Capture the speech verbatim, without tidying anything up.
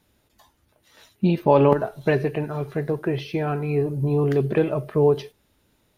He followed President Alfredo Cristiani's new liberal approach.